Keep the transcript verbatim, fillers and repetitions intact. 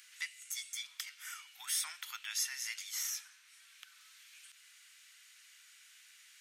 peptidique au centre de ces hélices.